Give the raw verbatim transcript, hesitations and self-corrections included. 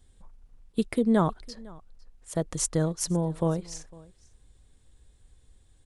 "He could not," said the still, small voice.